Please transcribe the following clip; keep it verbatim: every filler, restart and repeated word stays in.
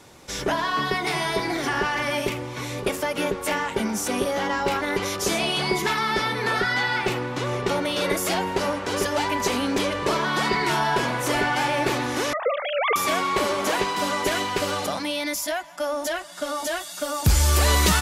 Running high. If I get tired and say that I wanna change my mind, pull me in a circle so I can change it one more time. Circle, circle, circle. Pull me in a circle, circle, circle.